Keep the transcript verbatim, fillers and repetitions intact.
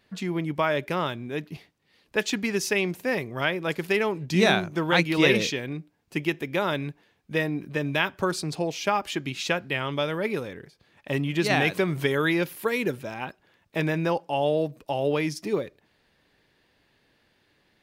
you when you buy a gun. That, that should be the same thing, right? Like if they don't do yeah, the regulation get to get the gun, then then that person's whole shop should be shut down by the regulators. And you just yeah. make them very afraid of that, and then they'll all always do it.